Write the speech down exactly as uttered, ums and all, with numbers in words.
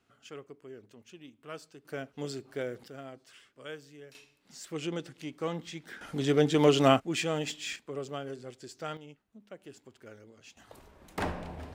szeroko pojętą, czyli plastykę, muzykę, teatr, poezję. Stworzymy taki kącik, gdzie będzie można usiąść, porozmawiać z artystami. No, takie spotkania właśnie.